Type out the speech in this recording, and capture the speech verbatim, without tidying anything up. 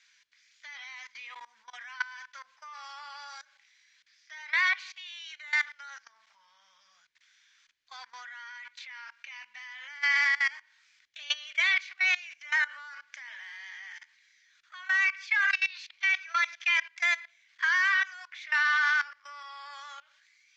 Szerezd jó barátokat, szeress szíven azokat, a barátság kebele, édes mézzel van tele. Ha megcsal is egy vagy kettő házassággal,